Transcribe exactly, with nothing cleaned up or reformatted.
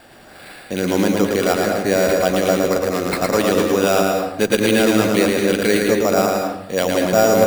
en el momento que la Agencia Española de Cooperación al Desarrollo pueda determinar una ampliación del crédito para eh, aumentar o